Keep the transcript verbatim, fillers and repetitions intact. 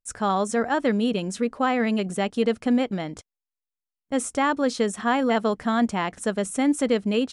calls or other meetings requiring executive commitment. Establishes high-level contacts of a sensitive nature